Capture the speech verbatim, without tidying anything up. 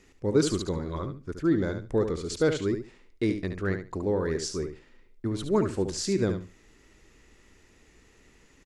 While this was going on, the three men, Porthos especially, ate and drank gloriously. It was wonderful to see them.